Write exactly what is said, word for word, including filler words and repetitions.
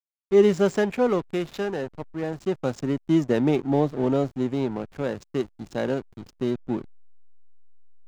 It is the central location and comprehensive facilities that make most owners living in mature estates decided to stay put.